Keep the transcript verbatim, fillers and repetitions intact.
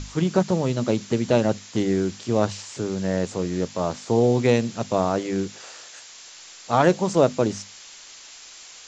振り方もなんか行ってみたいなっていう気はするね。そういうやっぱ草原、やっぱああいう、あれこそやっぱり